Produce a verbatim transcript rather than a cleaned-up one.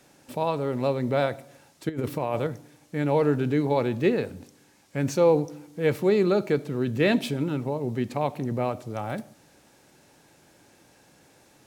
Father and loving back to the Father in order to do what he did. And so if we look at the redemption and what we'll be talking about tonight,